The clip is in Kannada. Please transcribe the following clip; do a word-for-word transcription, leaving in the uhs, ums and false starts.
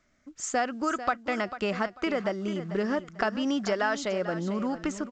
ಸರ್ಗುರ್ ಪಟ್ಟಣಕ್ಕೆ ಹತ್ತಿರದಲ್ಲಿ ಬೃಹತ್ ಕಬಿನಿ ಜಲಾಶಯವನ್ನು ರೂಪಿಸುತ್ತದೆ.